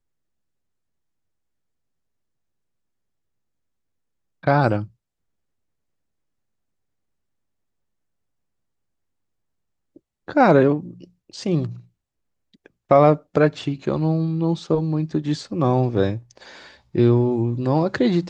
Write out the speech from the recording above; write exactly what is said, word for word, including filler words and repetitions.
Cara, cara, eu, sim, falar pra ti que eu não, não sou muito disso não, velho. Eu não acredito